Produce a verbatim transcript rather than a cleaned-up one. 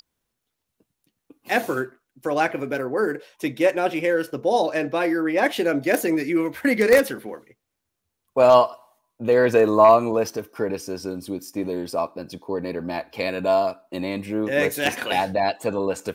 effort, for lack of a better word, to get Najee Harris the ball. And by your reaction, I'm guessing that you have a pretty good answer for me. Well, there's a long list of criticisms with Steelers offensive coordinator Matt Canada and Andrew. Exactly. Let's just add that to the list of